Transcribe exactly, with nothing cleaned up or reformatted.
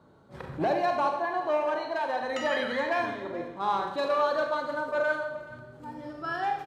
ਲੈ ਯਾਰ ਦਾਤੇ ਨੂੰ ਦੋ ਵਾਰੀ ਕਰਾ ਦਿਆ ਕਰੀ ਦਿਹਾੜੀ ਦੇਗਾ। ਹਾਂ ਚਲੋ ਆ ਜਾਓ ਪੰਜ ਨੰਬਰ।